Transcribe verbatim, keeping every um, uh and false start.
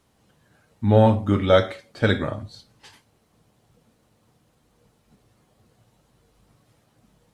More good luck telegrams.